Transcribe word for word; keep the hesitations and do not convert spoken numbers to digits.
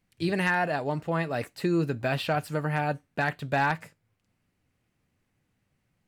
Even had at one point like two of the best shots I've ever had back to back.